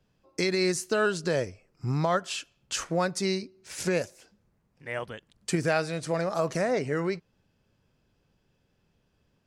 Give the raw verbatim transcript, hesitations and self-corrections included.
It is Thursday, March twenty-fifth. Nailed it. two thousand twenty-one. Okay, here we go.